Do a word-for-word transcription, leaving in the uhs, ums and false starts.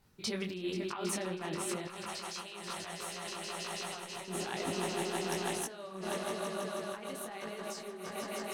creativity outside of medicine. So I decided to